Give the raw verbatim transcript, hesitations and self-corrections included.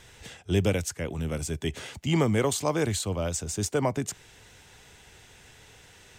Liberecké univerzity. Tým Miroslavy Rysové se systematicky